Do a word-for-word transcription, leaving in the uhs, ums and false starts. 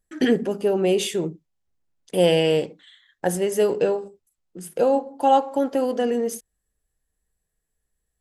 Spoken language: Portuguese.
porque eu mexo, é, às vezes eu, eu, eu coloco conteúdo ali no